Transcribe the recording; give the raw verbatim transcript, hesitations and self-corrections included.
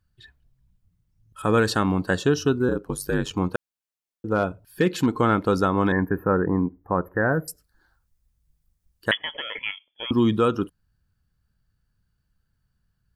خبرش هم منتشر شده، پوسترش منتشر و فکر میکنم تا زمان انتشار این پادکست رویداد رو